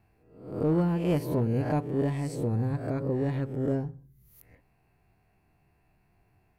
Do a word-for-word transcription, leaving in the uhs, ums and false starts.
वह सोने का पूरा है, सोना का हुआ है पूरा।